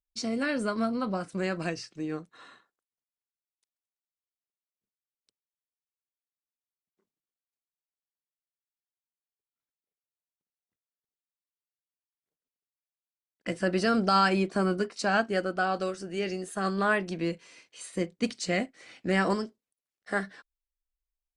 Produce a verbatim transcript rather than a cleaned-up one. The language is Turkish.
Şeyler zamanla batmaya başlıyor. E tabii canım, daha iyi tanıdıkça ya da daha doğrusu diğer insanlar gibi hissettikçe veya onun Heh,